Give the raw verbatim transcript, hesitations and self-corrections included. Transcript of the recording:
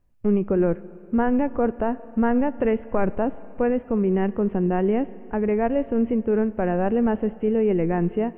Unicolor. Manga corta, manga tres cuartas, puedes combinar con sandalias, agregarles un cinturón para darle más estilo y elegancia,